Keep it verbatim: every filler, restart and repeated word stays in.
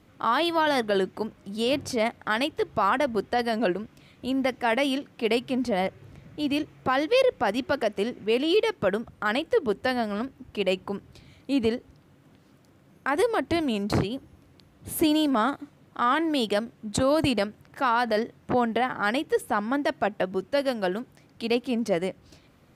ஆய்வாளர்களுக்கும் ஏற்ற அனைத்து பாட புத்தகங்களும் இந்த கடையில் கிடைக்கின்றன. இதில் பல்வேறு பதிப்பகத்தில் வெளியிடப்படும் அனைத்து புத்தகங்களும் கிடைக்கும். இதில் அது மட்டுமின்றி சினிமா, ஆன்மீகம், ஜோதிடம், காதல் போன்ற அனைத்து சம்பந்தப்பட்ட புத்தகங்களும் கிடைக்கின்றது.